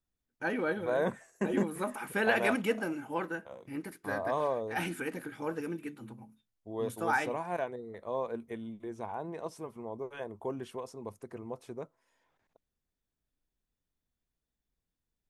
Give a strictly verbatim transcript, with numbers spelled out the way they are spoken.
ايوه ايوه ايوه. فاهم. ايوه بالظبط حرفيا، لا جامد انا جدا الحوار ده، يعني انت تت- ت- اه تأهل فرقتك، الحوار ده جامد جدا طبعا، و- مستوى عالي. والصراحه يعني اه ال- اللي زعلني اصلا في الموضوع، يعني كل شويه اصلا بفتكر الماتش ده.